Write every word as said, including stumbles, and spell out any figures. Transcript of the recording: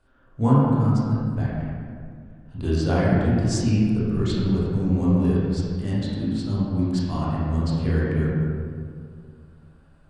One constant factor, a desire to deceive the person with whom one lives and to some weak spot in one's character.